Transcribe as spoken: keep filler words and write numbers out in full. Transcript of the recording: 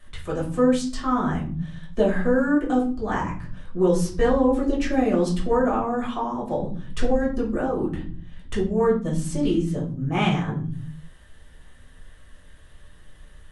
For the first time, the herd of black will spill over the trails toward our hovel, toward the road, toward the cities of man.